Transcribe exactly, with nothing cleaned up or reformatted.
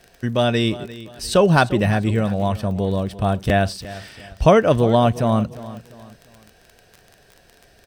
Everybody, so happy to have you here on the Locked On Bulldogs podcast, part of the Locked On